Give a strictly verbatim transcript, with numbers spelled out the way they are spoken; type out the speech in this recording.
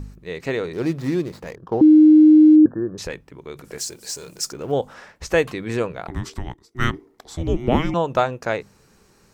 えー、キャリアをより自由にしたい、自由にしたいって僕はよくテストするんですけども、したいっていうビジョンがある人がですね、その前の段階